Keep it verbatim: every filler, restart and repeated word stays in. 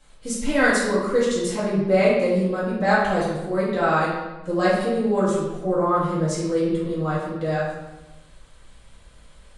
His parents, who were Christians, having begged that he might be baptized before he died, the life-giving waters were poured on him as he lay between life and death.